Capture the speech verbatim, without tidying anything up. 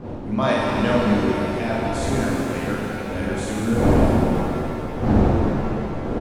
You might have known it would happen sooner or later, better sooner than later.